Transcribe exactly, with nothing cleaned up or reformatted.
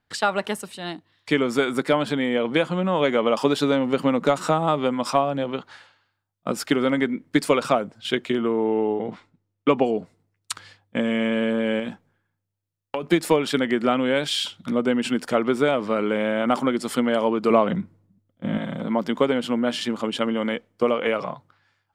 עכשיו לכסף ש... כאילו, זה, זה כמה שאני ארוויח ממנו, רגע, אבל החודש הזה אני ארוויח ממנו ככה, ומחר אני ארוויח... אז כאילו, זה נגיד פיטפול אחד, שכאילו, לא ברור. עוד פיטפול שנגיד לנו יש, אני לא יודע אם מישהו נתקל בזה, אבל אנחנו נגיד סופרים איי אר אר בדולרים. אמרתי קודם, יש לנו מאה שישים וחמישה מיליון דולר איי אר אר.